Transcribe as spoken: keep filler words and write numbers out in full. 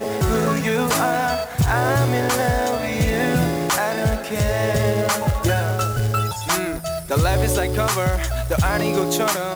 who you are. I'm in love with you, I don't care. Yeah. 음, the life is like cover, 더 아닌 것처럼.